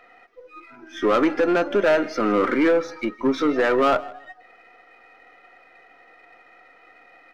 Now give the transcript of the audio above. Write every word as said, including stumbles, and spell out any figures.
Su hábitat natural son los ríos y cursos de agua